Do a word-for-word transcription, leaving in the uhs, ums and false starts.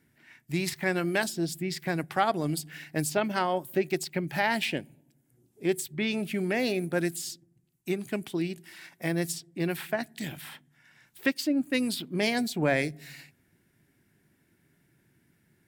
these kind of messes, these kind of problems, and somehow think it's compassion. It's being humane, but it's incomplete and it's ineffective. Fixing things man's way